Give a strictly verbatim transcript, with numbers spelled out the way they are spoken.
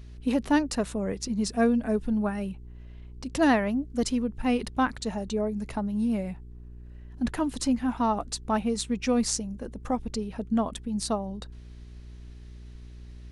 He had thanked her for it in his own open way, declaring that he would pay it back to her during the coming year, and comforting her heart by his rejoicing that the property had not been sold.